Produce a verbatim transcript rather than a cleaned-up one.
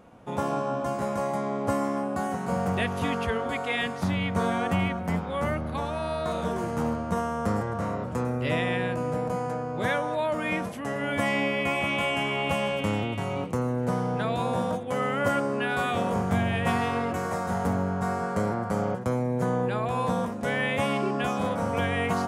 That future we can't see, but if we work hard, then we're worry-free. No work, no pay. No pay, no place